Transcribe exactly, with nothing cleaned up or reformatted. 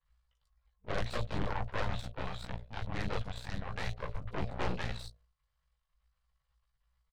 There is still our privacy policy that made us receive our data for twenty-one days.